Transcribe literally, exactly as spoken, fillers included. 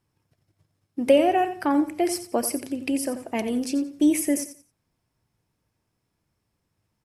There are countless possibilities of arranging pieces.